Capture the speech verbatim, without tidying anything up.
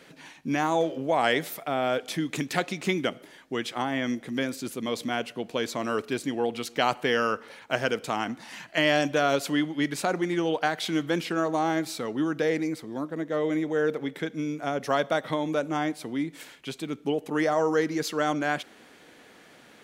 now wife, uh, to Kentucky Kingdom, which I am convinced is the most magical place on earth. Disney World just got there ahead of time. And uh, so we, we decided we needed a little action adventure in our lives. So we were dating, so we weren't going to go anywhere that we couldn't uh, drive back home that night. So we just did a little three-hour radius around Nashville.